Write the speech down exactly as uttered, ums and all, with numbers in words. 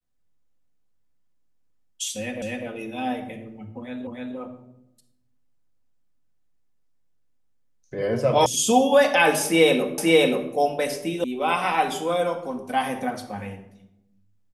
sé, en realidad, y que no me acuerdo. Sí, esa. Sube al cielo, cielo con vestido y baja al suelo con traje transparente.